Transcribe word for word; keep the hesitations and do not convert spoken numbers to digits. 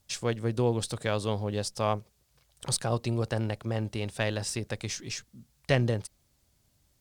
és vagy, vagy dolgoztok-e azon, hogy ezt a, a scoutingot ennek mentén fejleszétek, és, és tendenci